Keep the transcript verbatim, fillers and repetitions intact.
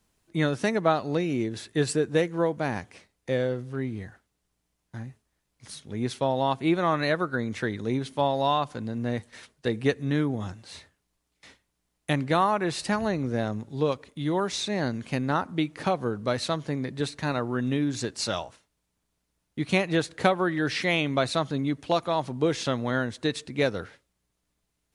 You know, the thing about leaves is that they grow back every year. Right? Leaves fall off. Even on an evergreen tree, leaves fall off and then they, they get new ones. And God is telling them, look, your sin cannot be covered by something that just kind of renews itself. You can't just cover your shame by something you pluck off a bush somewhere and stitch together.